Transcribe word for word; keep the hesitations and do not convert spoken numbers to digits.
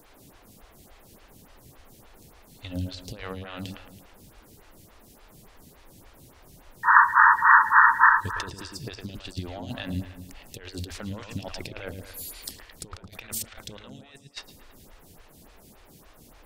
You know, just play around with this as much as you want, and there's a different motion altogether. Go back in a fractal noise.